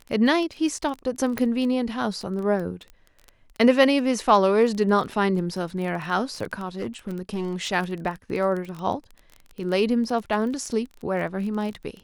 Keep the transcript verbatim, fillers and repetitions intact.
At night he stopped at some convenient house on the road, and if any of his followers did not find himself near a house or cottage when the king shouted back the order to halt, he laid himself down to sleep wherever he might be.